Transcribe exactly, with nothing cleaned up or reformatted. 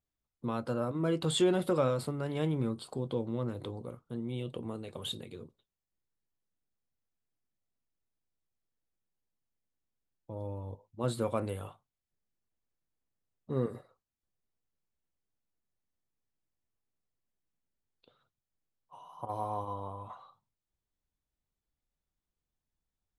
まあ、ただあんまり年上の人がそんなにアニメを聞こうとは思わないと思うから、見ようと思わないかもしれないけど。ああ、マジでわかんねえや。うん。ああ、